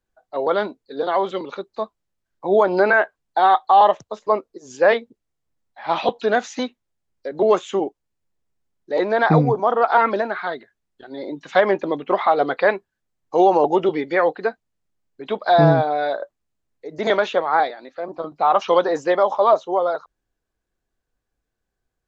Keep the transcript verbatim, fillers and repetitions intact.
اولا اللي انا عاوزه من الخطه هو ان انا أع- اعرف اصلا ازاي هحط نفسي جوه السوق، لان انا اول مم. مره اعمل انا حاجه. يعني انت فاهم، انت لما بتروح على مكان هو موجود وبيبيعه كده، بتبقى مم. الدنيا ماشيه معاه، يعني فاهم، انت ما بتعرفش هو بدأ ازاي بقى وخلاص هو بقى.